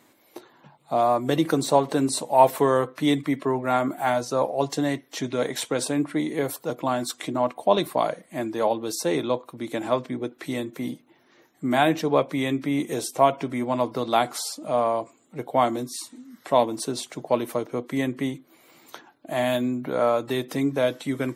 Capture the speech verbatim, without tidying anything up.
Uh, many consultants offer P N P program as an alternate to the express entry if the clients cannot qualify. And they always say, look, we can help you with P N P. Manitoba P N P is thought to be one of the lax uh, requirements provinces to qualify for P N P. And uh, they think that you can